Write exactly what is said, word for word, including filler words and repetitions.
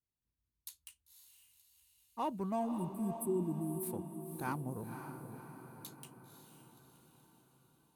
Ọ bụ n'ọnwa nke itoolu n'afọ ka a mụrụ m.